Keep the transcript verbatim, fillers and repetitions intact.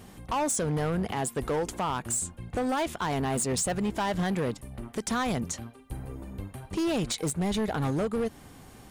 Also known as the Gold Fox, the Life Ionizer seventy-five hundred, the Tiant. pH is measured on a logarithm